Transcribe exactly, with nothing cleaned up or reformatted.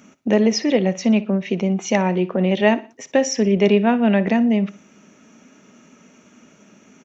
Dalle sue relazioni confidenziali con il re spesso gli derivava una grande influenza